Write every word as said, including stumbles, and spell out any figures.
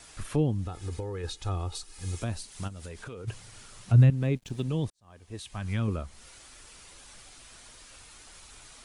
performed that laborious task in the best manner they could, and then made to the north side of Hispaniola.